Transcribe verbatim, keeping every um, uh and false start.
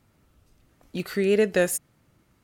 You created this